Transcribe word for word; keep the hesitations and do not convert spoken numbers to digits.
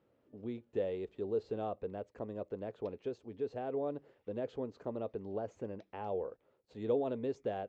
weekday if you listen up, and that's coming up the next one. It just we just had one. The next one's coming up in less than an hour. So you don't want to miss that.